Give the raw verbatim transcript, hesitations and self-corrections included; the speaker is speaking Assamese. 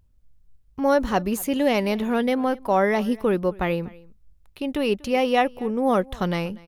মই ভাবিছিলো এনেধৰণে মই কৰ ৰাহি কৰিব পাৰিম, কিন্তু এতিয়া ইয়াৰ কোনো অৰ্থ নাই।